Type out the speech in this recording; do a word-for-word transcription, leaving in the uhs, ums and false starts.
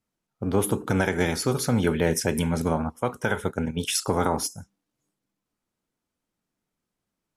Доступ к энергоресурсам является одним из главных факторов экономического роста.